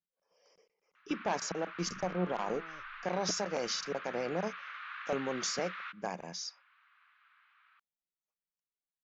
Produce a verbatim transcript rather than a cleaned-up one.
Hi passa la pista rural que ressegueix la carena del Montsec d'Ares.